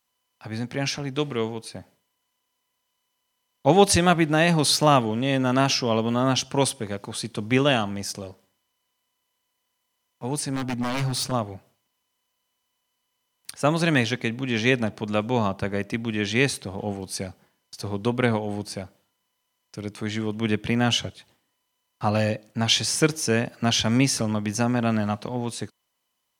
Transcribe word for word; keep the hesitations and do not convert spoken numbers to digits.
aby sme prinášali dobré ovocie. Ovocie má byť na jeho slávu, nie na našu alebo na náš prospech, ako si to Bileam myslel. Ovocie má byť na jeho slávu. Samozrejme, že keď budeš jednať podľa Boha, tak aj ty budeš jesť z toho ovocia, z toho dobrého ovocia, ktoré tvoj život bude prinášať. Ale naše srdce, naša myseľ má byť zamerané na to ovocie,